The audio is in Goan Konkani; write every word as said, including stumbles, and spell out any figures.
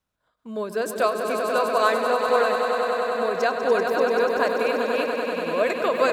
म्हजो स्टॉक कितलो वाडलो पळय, म्हज्या पोर्टफोलिओ खातीर ही एक व्हड खबर.